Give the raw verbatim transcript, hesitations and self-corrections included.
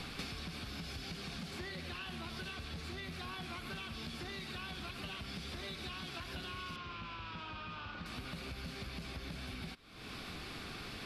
Sri Akal Bhaktanath, Sri Akal Bhaktanath, Sri Akal Bhaktanath, Sri Akal Bhaktanath.